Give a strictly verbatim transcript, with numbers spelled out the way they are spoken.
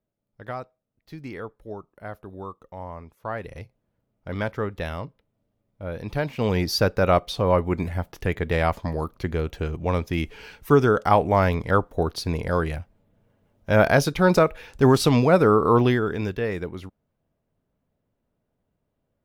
I got to the airport after work on Friday. I metroed down. Uh, intentionally set that up so I wouldn't have to take a day off from work to go to one of the further outlying airports in the area. Uh, as it turns out, there was some weather earlier in the day that was